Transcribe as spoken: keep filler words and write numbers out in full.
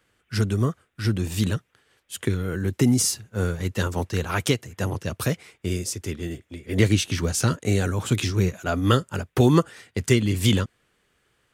jeu de main, jeu de vilain, parce que le tennis euh, a été inventé, la raquette a été inventée après, et c'était les, les, les riches qui jouaient à ça, et alors ceux qui jouaient à la main, à la paume, étaient les vilains.